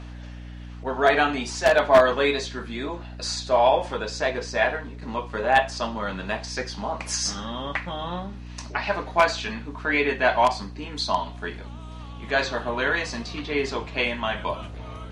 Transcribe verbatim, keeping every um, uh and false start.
We're right on the set of our latest review, a stall for the Sega Saturn. You can look for that somewhere in the next six months. Uh-huh. I have a question. Who created that awesome theme song for you? You guys are hilarious, and T J is okay in my book.